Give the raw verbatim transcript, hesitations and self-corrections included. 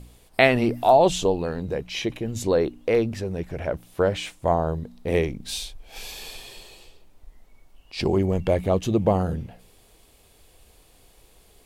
And he also learned that chickens lay eggs and they could have fresh farm eggs. Joey went back out to the barn.